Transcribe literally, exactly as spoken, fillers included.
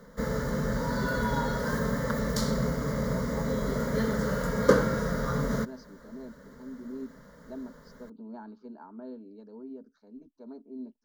رسم كمان في الهاند ميد لما بتستخدمه يعني في الاعمال اليدويه بتخليك كمان انك